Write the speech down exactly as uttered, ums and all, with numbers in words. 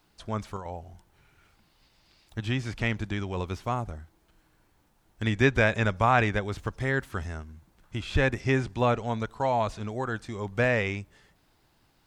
It's once for all. And Jesus came to do the will of his Father. And he did that in a body that was prepared for him. He shed his blood on the cross in order to obey